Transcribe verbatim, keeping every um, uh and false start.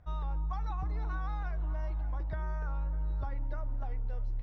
Follow on your heart, make my girl light up, light up.